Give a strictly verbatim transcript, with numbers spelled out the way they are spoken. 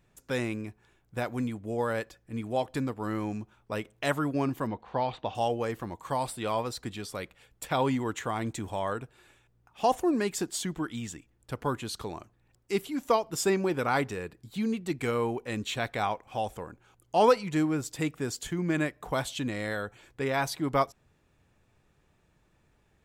thing that when you wore it and you walked in the room, like everyone from across the hallway, from across the office could just like tell you were trying too hard. Hawthorne makes it super easy to purchase cologne. If you thought the same way that I did, you need to go and check out Hawthorne. All that you do is take this two minute questionnaire. They ask you about